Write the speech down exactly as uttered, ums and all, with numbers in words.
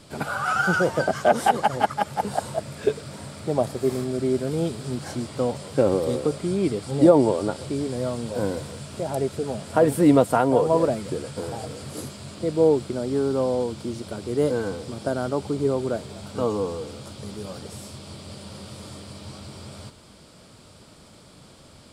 でまあスティリングリードに道と、えこれ ティー ですね。よん号な。ティー のよん号。でハリスも。ハリス今さん号。さん号ぐらいで。で棒浮きの誘導浮き仕掛けで、またなろくキロぐらいが勝てるようです。